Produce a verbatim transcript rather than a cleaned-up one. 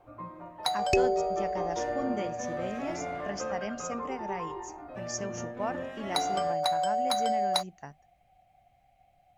A tots i a cadascun d'ells i d'elles restarem sempre agraïts pel seu suport i la seva impagable generositat.